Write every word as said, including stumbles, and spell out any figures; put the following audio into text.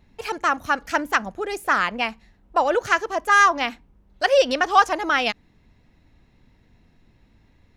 ไม่ทำตามความคำสั่งของผู้โดยสารไงบอกว่าลูกค้าคือพระเจ้าไงแล้วที่อย่างนี้มาโทษฉันทำไมอ่ะ